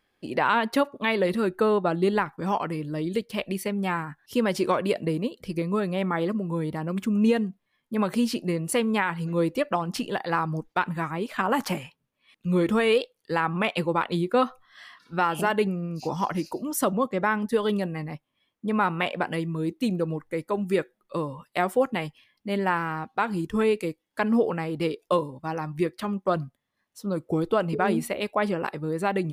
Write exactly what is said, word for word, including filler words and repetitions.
Chị đã chốc ngay lấy thời cơ và liên lạc với họ để lấy lịch hẹn đi xem nhà. Khi mà chị gọi điện đến ý, thì cái người nghe máy là một người đàn ông trung niên. Nhưng mà khi chị đến xem nhà thì người tiếp đón chị lại là một bạn gái khá là trẻ. Người thuê ý, là mẹ của bạn ý cơ. Và gia đình của họ thì cũng sống ở cái bang Thüringen này này. Nhưng mà mẹ bạn ấy mới tìm được một cái công việc ở Erfurt này, nên là bác ấy thuê cái căn hộ này để ở và làm việc trong tuần. Xong rồi cuối tuần thì bác ấy sẽ quay trở lại với gia đình